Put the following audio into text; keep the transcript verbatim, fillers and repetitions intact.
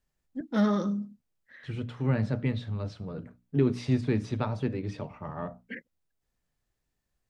嗯，就是突然一下变成了什么六七岁、七八岁的一个小孩儿。